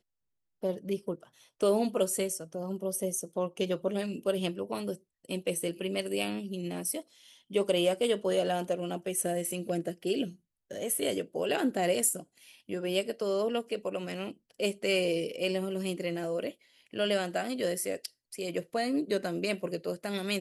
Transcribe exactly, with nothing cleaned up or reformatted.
Per- disculpa, todo es un proceso, todo es un proceso, porque yo, por, ejem- por ejemplo, cuando empecé el primer día en el gimnasio, yo creía que yo podía levantar una pesa de cincuenta kilos. Yo decía, yo puedo levantar eso. Yo veía que todos los que por lo menos este, eh, los, los entrenadores lo levantaban y yo decía, si ellos pueden, yo también, porque todo está en la mente.